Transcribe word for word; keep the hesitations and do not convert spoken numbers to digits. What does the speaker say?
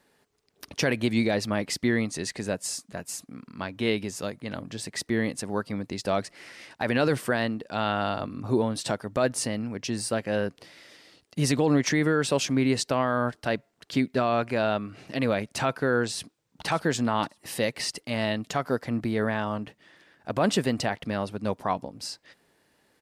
try to give you guys my experiences, because that's that's my gig, is like, you know, just experience of working with these dogs. I have another friend um, who owns Tucker Budson, which is like a, he's a golden retriever, social media star type cute dog. Um, anyway, Tucker's Tucker's not fixed, and Tucker can be around a bunch of intact males with no problems.